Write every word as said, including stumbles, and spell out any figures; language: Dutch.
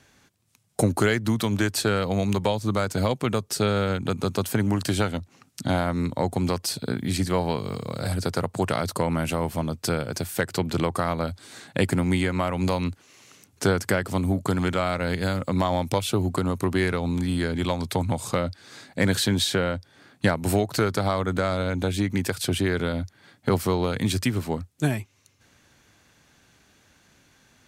concreet doet om, dit, uh, om, om de bal erbij te helpen, dat, uh, dat, dat, dat vind ik moeilijk te zeggen. Um, ook omdat uh, je ziet wel uh, de hele tijd de rapporten uitkomen en zo van het, uh, het effect op de lokale economieën. Maar om dan te, te kijken van hoe kunnen we daar uh, ja, een mouw aan passen, hoe kunnen we proberen om die, uh, die landen toch nog uh, enigszins uh, ja, bevolkt uh, te houden, daar, uh, daar zie ik niet echt zozeer uh, heel veel uh, initiatieven voor. Nee.